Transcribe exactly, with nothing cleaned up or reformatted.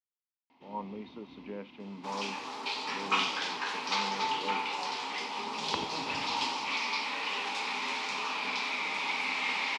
on Lisa's suggestion, no.